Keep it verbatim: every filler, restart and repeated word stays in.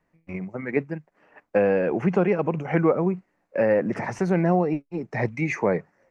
مهم جدا. آه وفي طريقه برضو حلوه قوي، آه لتحسسه ان هو ايه، تهديه شويه.